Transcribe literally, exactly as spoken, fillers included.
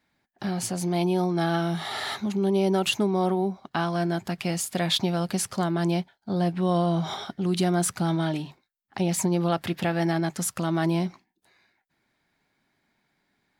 a sa zmenil na možno nie nočnú moru, ale na také strašne veľké sklamanie, lebo ľudia ma sklamali. A ja som nebola pripravená na to sklamanie.